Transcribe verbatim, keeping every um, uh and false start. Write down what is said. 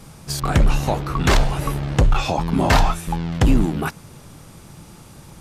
I'm Hawkmoth. Hawkmoth. You must